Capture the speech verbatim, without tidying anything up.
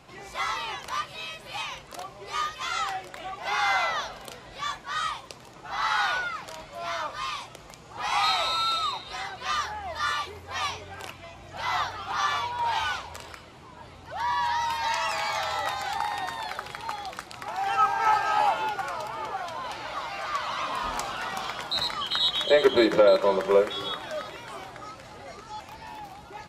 Incomplete pass on the play.